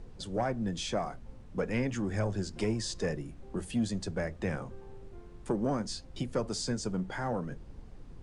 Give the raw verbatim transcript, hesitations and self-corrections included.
eyes widened in shock, but Andrew held his gaze steady, refusing to back down. For once, he felt a sense of empowerment.